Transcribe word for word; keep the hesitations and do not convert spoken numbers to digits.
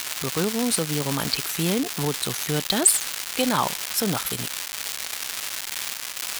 Berührung sowie Romantik fehlen. Wozu führt das? Genau, zu noch weniger.